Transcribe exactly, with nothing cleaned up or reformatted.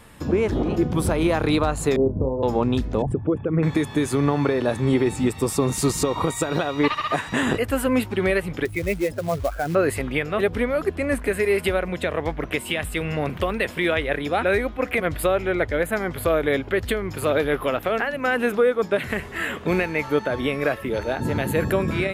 verde. Y pues ahí arriba se ve todo bonito. Supuestamente este es un hombre de las nieves y estos son sus ojos a la vez. Estas son mis primeras impresiones. Ya estamos bajando, descendiendo. Y lo primero que tienes que hacer es llevar mucha ropa porque sí hace un montón de frío ahí arriba. Lo digo porque me empezó a doler la cabeza, me empezó a doler el pecho, me empezó a doler el corazón. Además les voy a contar una anécdota bien graciosa. Se me acerca un guía